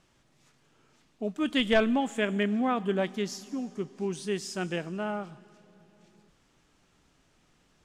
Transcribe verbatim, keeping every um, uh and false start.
On peut également faire mémoire de la question que posait saint Bernard